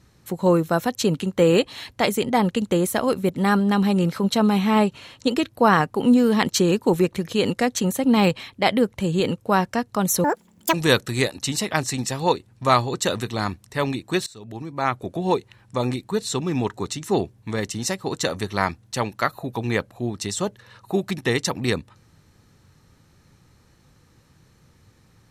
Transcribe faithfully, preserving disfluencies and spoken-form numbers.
phục hồi và phát triển kinh tế tại Diễn đàn Kinh tế Xã hội Việt Nam năm hai không hai hai, những kết quả cũng như hạn chế của việc thực hiện các chính sách này đã được thể hiện qua các con số. Trong việc thực hiện chính sách an sinh xã hội và hỗ trợ việc làm theo nghị quyết số bốn mươi ba của Quốc hội và nghị quyết số mười một của Chính phủ về chính sách hỗ trợ việc làm trong các khu công nghiệp, khu chế xuất, khu kinh tế trọng điểm,